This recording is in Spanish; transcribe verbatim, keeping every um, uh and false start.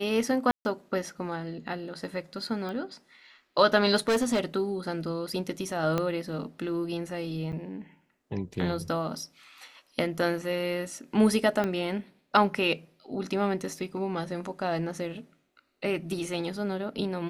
Eso en cuanto pues como al- a los efectos sonoros. O también los puedes hacer tú usando sintetizadores o plugins ahí en, en los Entiendo. dos. Entonces, música también, aunque últimamente estoy como más enfocada en hacer eh, diseño sonoro y no